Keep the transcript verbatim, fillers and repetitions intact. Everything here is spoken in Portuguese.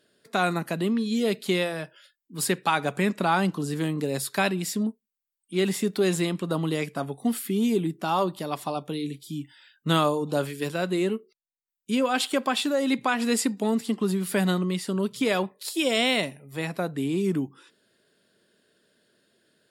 que tá na academia, que é... Você paga pra entrar, inclusive é um ingresso caríssimo. E ele cita o exemplo da mulher que tava com filho e tal, que ela fala pra ele que não é o Davi verdadeiro. E eu acho que a partir daí ele parte desse ponto que inclusive o Fernando mencionou, que é o que é verdadeiro.